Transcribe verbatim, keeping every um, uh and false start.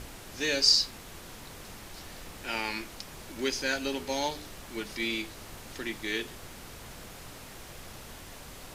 This, um, with that little ball, would be pretty good.